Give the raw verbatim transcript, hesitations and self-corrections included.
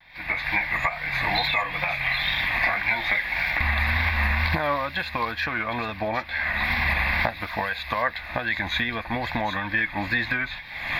Disconnect your battery, so we'll start with that. Alright, in a second. Now, I just thought I'd show you under the bonnet. That's before I start. As you can see, with most modern vehicles these days,